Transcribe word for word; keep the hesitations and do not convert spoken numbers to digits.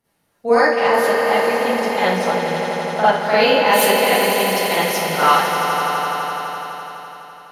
Work as if everything depends on you, but pray as if everything depends on God.